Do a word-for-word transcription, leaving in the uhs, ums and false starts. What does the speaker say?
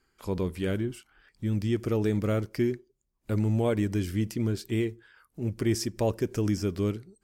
rodoviários e um dia para lembrar que a memória das vítimas é um principal catalisador